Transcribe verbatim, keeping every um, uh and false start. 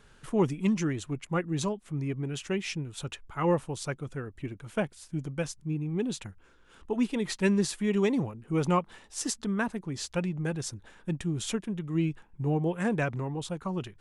for the injuries which might result from the administration of such powerful psychotherapeutic effects through the best-meaning minister. But we can extend this fear to anyone who has not systematically studied medicine and to a certain degree normal and abnormal psychology.